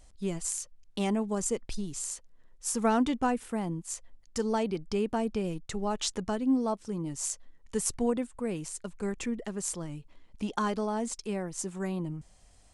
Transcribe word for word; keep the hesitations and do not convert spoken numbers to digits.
Yes, Anna was at peace, surrounded by friends, delighted day by day to watch the budding loveliness, the sportive grace of Gertrude Eversley, the idolized heiress of Raynham.